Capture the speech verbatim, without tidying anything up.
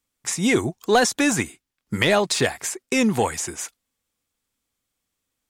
makes you less busy. Mail checks, invoices,